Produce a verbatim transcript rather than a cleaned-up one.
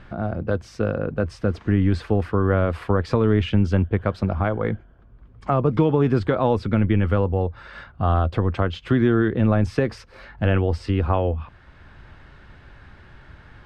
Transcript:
Uh, that's uh, that's that's pretty useful for uh, for accelerations and pickups on the highway. Uh, but globally, there's also going to be an available uh, turbocharged three liter inline six, and then we'll see how